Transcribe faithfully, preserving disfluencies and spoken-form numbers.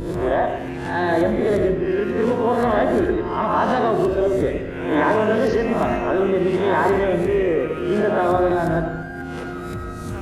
à giống như திரும்ப போடுற வாய்ப்பு ஆசாக பொறுத்தளவுக்கு யார் வந்தாலும் சேர்ந்துப்பாங்க. அது வந்து யாருமே வந்து இந்த தகவல்